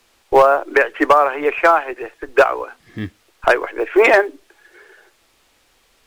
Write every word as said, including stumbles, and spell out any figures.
وباعتبارها هي شاهدة في الدعوة. هاي وحدة. اثنين،